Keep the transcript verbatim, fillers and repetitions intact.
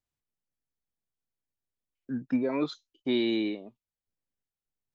Digamos que